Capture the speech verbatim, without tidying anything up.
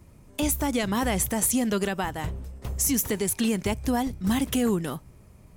Esta llamada está siendo grabada. Si usted es cliente actual, marque uno.